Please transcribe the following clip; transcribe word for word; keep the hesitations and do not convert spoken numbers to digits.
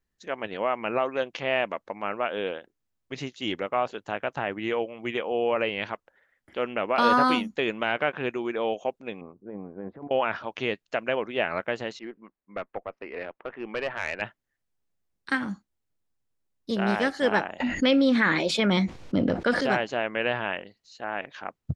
ก็หมายถึงว่ามันเล่าเรื่องแค่แบบประมาณว่าเออวิธีจีบแล้วก็สุดท้ายก็ถ่ายวิดีโอวิดีโออะไรอย่างเงี้ยครับจนแบบว่าอ๋อเออถ้าผู้หญิงตื่นมาก็คือดูวิดีโอครบหนึ่งหนึ่งหนึ่งชั่วโมงอ่ะโอเคจำได้หมดทุกอย่างแล้วก็ใช้ชีวิตแบบปกติเลยครับก็คือไม่ได้หายนะอ้าวอย่างใช่นี้ก็คือใช่แบบไม่มีหายใช่ไหมเหมือนแบบก็คือใช่แบบใช่ไม่ได้หายใช่ครับ